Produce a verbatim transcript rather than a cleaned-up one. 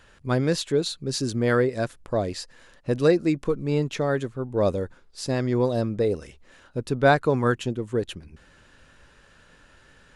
My mistress, Missus Mary F. Price, had lately put me in charge of her brother, Samuel M. Bailey, a tobacco merchant of Richmond.